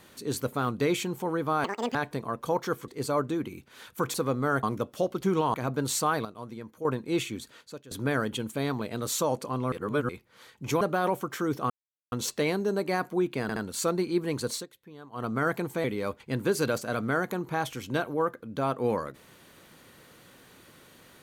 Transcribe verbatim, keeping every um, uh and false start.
is the foundation for revival. Acting our culture for, is our duty. For of America, the pulpit too long have been silent on the important issues such as marriage and family and assault on liberty. Join the battle for truth on on Stand in the Gap weekend and Sunday evenings at six p.m. on American Radio, and visit us at American Pastors Network dot org.